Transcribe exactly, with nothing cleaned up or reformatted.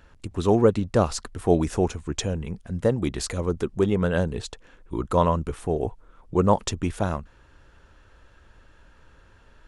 It was already dusk before we thought of returning, and then we discovered that William and Ernest, who had gone on before, were not to be found.